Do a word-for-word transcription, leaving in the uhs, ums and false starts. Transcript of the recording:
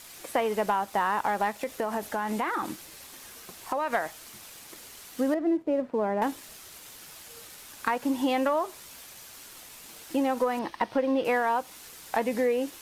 excited about that. Our electric bill has gone down. However, we live in the state of Florida. I can handle, you know, going, putting the air up a degree